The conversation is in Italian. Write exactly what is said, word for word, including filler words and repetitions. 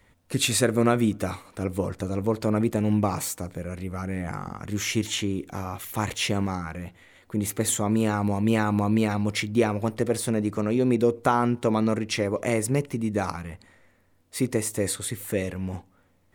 che ci serve una vita talvolta, talvolta una vita non basta per arrivare a riuscirci a farci amare. Quindi spesso amiamo, amiamo, amiamo, ci diamo. Quante persone dicono io mi do tanto ma non ricevo. Eh, smetti di dare. Sii te stesso, sii fermo.